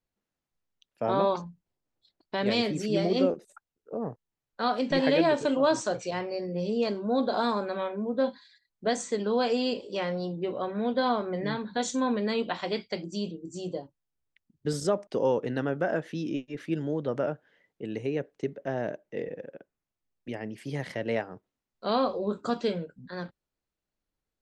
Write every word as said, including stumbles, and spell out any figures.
فاهمة؟ اه يعني فاهمة في دي في يعني. موضة في- اه اه انت في اللي حاجات هي في بتطلع الوسط، فاشن. يعني اللي هي الموضة، اه انما الموضة بس اللي هو ايه، يعني بيبقى موضة منها محتشمة ومنها يبقى حاجات تجديد جديدة. بالظبط اه. انما بقى في ايه، في الموضة بقى اللي هي بتبقى آه، يعني فيها خلاعة. اه والكاتنج انا